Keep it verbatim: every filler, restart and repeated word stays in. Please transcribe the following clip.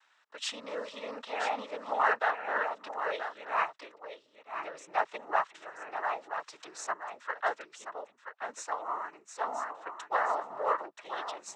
But she knew he didn't care anything more about her after the way he had acted. There was nothing left for her that I want to do something for other people, and so on and so on for twelve mortal pages.